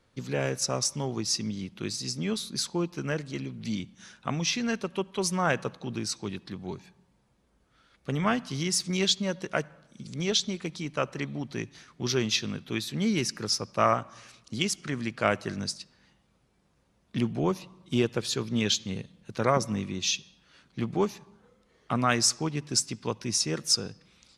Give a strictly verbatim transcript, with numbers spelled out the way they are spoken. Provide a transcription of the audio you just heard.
является основой семьи. То есть из нее исходит энергия любви. А мужчина — это тот, кто знает, откуда исходит любовь. Понимаете, есть внешние, внешние какие-то атрибуты у женщины. То есть у нее есть красота, есть привлекательность, любовь, и это все внешнее. Это разные вещи. Любовь, она исходит из теплоты сердца,